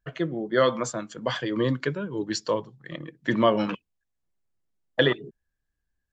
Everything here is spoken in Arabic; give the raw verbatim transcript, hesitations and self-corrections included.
مركب وبيقعد مثلا في البحر يومين كده وبيصطادوا، يعني دي دماغهم. قال لي